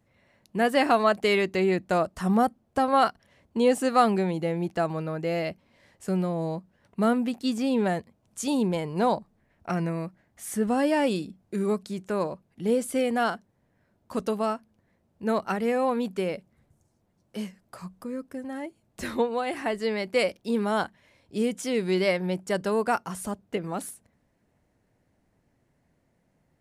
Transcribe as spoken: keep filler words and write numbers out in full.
なぜハマっているというと、たまたまニュース番組で見たもので、その万引き G メン、G メンのあの素早い動きと冷静な言葉のあれを見て、え、かっこよくないと思い始めて、今 YouTube でめっちゃ動画漁ってます。